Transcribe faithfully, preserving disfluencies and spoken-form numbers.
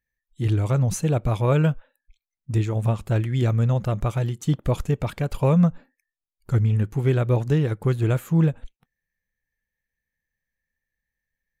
Il leur annonçait la parole. Des gens vinrent à lui amenant un paralytique porté par quatre hommes. Comme ils ne pouvaient l'aborder à cause de la foule,